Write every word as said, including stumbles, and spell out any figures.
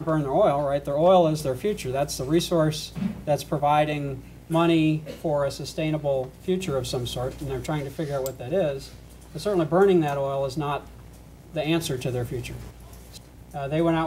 burn their oil, right? Their oil is their future. That's the resource that's providing money for a sustainable future of some sort, and they're trying to figure out what that is. But certainly burning that oil is not the answer to their future. Uh, they went out